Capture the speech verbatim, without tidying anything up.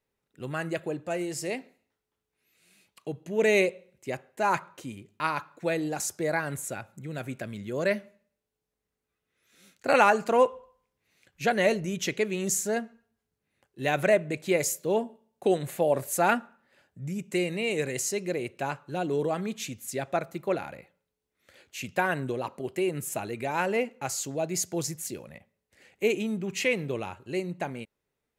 lo mandi a quel paese, oppure ti attacchi a quella speranza di una vita migliore? Tra l'altro, Janelle dice che Vince le avrebbe chiesto con forza di tenere segreta la loro amicizia particolare, citando la potenza legale a sua disposizione e inducendola lentamente